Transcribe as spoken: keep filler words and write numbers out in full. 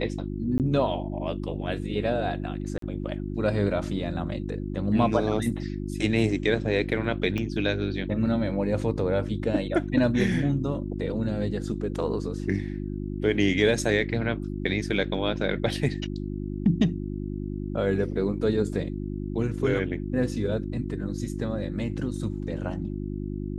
Esa. No, ¿cómo así era? No, yo soy muy bueno. Pura geografía en la mente. Tengo un mapa en la No, mente. sí, ni siquiera sabía que era una península, socio. Tengo una memoria fotográfica y apenas vi el mundo, de una vez ya supe todo, socio. Pero ni siquiera sabía que es una península, ¿cómo vas a saber cuál era? A ver, le pregunto yo a usted, ¿cuál fue la Dale. primera ciudad en tener un sistema de metro subterráneo?